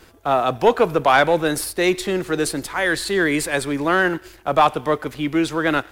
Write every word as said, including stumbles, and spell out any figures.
uh, a book of the Bible, then stay tuned for this entire series as we learn about the book of Hebrews. We're going to